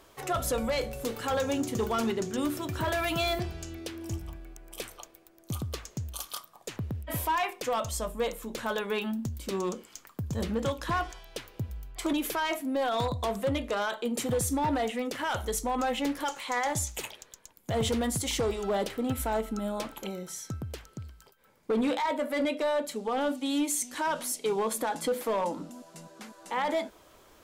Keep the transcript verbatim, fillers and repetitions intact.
Drop some red food coloring to the one with the blue food coloring in. five drops of red food coloring to the middle cup. twenty-five milliliters of vinegar into the small measuring cup. The small measuring cup has measurements to show you where twenty-five milliliters is. When you add the vinegar to one of these cups, it will start to foam. Add it